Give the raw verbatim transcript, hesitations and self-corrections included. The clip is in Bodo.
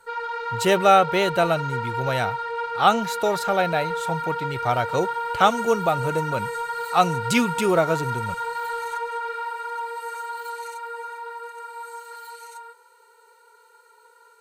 जेब्ला बे दालाननि बिगुमाया आं स्ट'र सालायनाय सम्पथिनि भाराखौ थाम गुन बांहोदोंमोन, आं दिउ-दिउ रागा जोंदोंमोन।